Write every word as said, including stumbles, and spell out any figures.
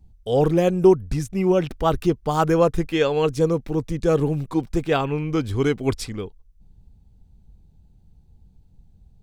অরল্যাণ্ডোর Disney World পার্কে পা দেওয়া থেকে আমার যেন প্রতিটা রোমকূপ থেকে আনন্দ ঝরে পড়ছিল।